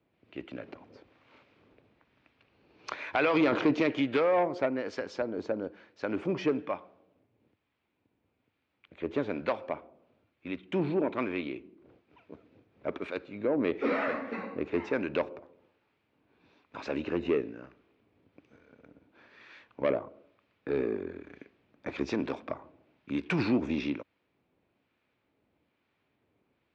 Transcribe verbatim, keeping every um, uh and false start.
qui est une attente. Alors il y a un chrétien qui dort, ça ne, ça, ça, ne, ça, ne, ça ne fonctionne pas. Un chrétien, ça ne dort pas. Il est toujours en train de veiller. Un peu fatigant, mais les chrétiens ne dorment pas. Dans sa vie chrétienne. Euh, voilà. Euh, un chrétien ne dort pas. Il est toujours vigilant.